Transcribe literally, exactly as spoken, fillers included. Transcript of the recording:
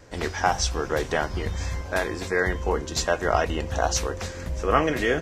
and your password right down here. That is very important. Just have your I D and password. So what I'm going to do